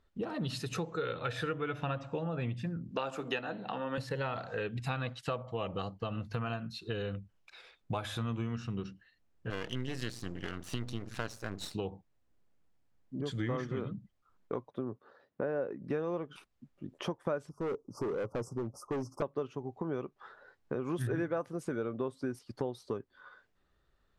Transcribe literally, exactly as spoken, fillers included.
Yani işte çok e, aşırı böyle fanatik olmadığım için daha çok genel, ama mesela e, bir tane kitap vardı, hatta muhtemelen e, başlığını duymuşsundur. E, İngilizcesini biliyorum. Thinking Fast and Slow. Hiç Yok, daha duymuş önce muydun? yoktu. Yani genel olarak çok felsefe, şey, e, felsefe, psikoloji kitapları çok okumuyorum. Yani Hı Rus hı. edebiyatını seviyorum. Dostoyevski, Tolstoy.